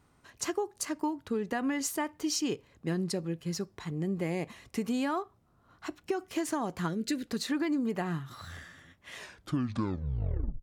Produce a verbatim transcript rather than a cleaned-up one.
차곡차곡 돌담을 쌓듯이 면접을 계속 봤는데 드디어 합격해서 다음 주부터 출근입니다. 돌담